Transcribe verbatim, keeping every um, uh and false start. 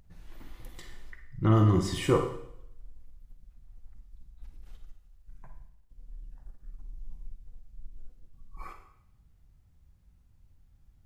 Non, non, c'est sûr.